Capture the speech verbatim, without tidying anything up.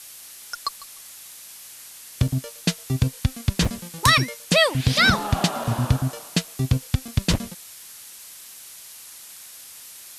One, two, go!